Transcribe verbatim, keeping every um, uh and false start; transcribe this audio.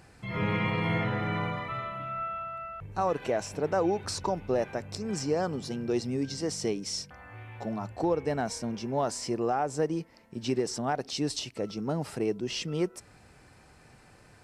A Orquestra da U C S completa quinze anos em dois mil e dezesseis. Com a coordenação de Moacir Lázari e direção artística de Manfredo Schmidt,